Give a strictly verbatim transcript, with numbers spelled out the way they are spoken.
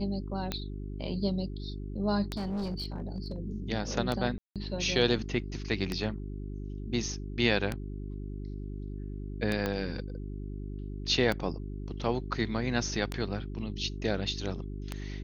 yemek var. E, yemek varken niye dışarıdan söyledim? Ya O sana yüzden ben söylüyorum. şöyle bir teklifle geleceğim. Biz bir ara eee, şey yapalım. Bu tavuk kıymayı nasıl yapıyorlar? Bunu bir ciddi araştıralım.